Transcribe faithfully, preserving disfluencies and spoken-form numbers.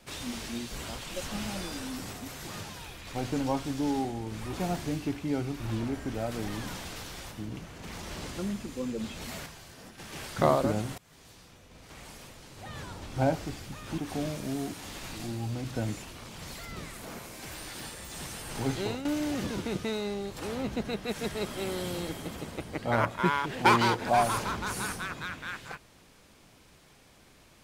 Vai ter o negócio do... Você na frente aqui, ó, junto dele, cuidado aí. Tá muito bom, né, bicho? Cara. O resto tudo com o, o main tank. Ah, o,